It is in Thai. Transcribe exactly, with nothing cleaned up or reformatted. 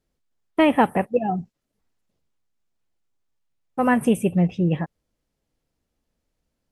ใช่ค่ะแป๊บเดียวประมาณสี่สิบนาทีค่ะ